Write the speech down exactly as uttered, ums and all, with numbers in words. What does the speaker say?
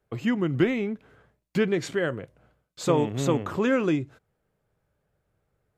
a human being did an experiment. So, mm-hmm. so clearly